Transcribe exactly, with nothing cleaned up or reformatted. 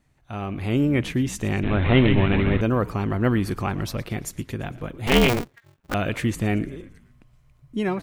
Um, hanging a tree stand, or hanging one anyway, then or a climber. I've never used a climber, so I can't speak to that. But hanging uh, a tree stand, you know,